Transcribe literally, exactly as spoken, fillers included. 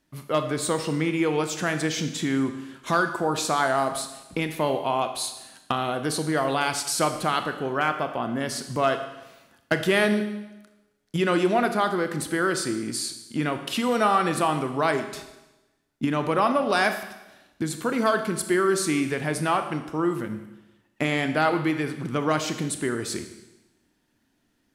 of the social media. Let's transition to hardcore psyops, info ops. Uh, this will be our last subtopic. We'll wrap up on this. But again, you know, you want to talk about conspiracies. You know, QAnon is on the right, you know, but on the left, there's a pretty hard conspiracy that has not been proven. And that would be the, the Russia conspiracy.